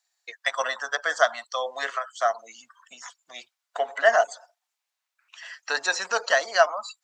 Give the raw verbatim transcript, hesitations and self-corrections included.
de corrientes de pensamiento muy, o sea, muy, muy, muy complejas. Entonces yo siento que ahí, digamos,